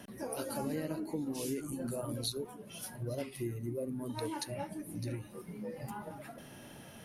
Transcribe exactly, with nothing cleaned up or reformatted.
akaba yarakomoye inganzo ku baraperi barimo Dr Dre